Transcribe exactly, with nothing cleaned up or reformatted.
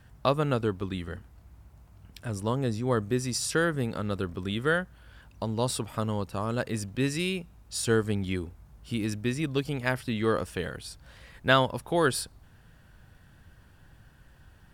of another believer. As long as you are busy serving another believer, Allah subhanahu wa ta'ala is busy serving you. He is busy looking after your affairs. Now, of course,